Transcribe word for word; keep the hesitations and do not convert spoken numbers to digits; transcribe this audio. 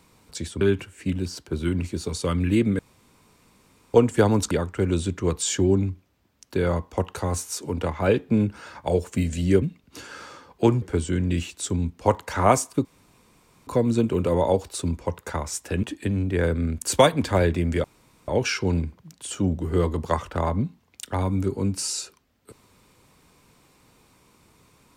sich so vieles Persönliches aus seinem Leben. Und wir haben uns die aktuelle Situation der Podcasts unterhalten, auch wie wir und persönlich zum Podcast gekommen sind und aber auch zum Podcasten in dem zweiten Teil, den wir auch schon zu Gehör gebracht haben, haben wir uns